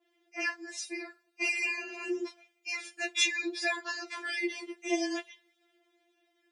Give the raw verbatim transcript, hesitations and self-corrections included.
atmosphere, and if the tubes are vibrating in